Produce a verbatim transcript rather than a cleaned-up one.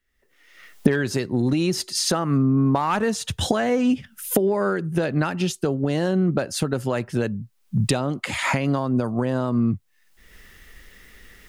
there's at least some modest play for the, not just the win, but sort of like the dunk, hang on the rim,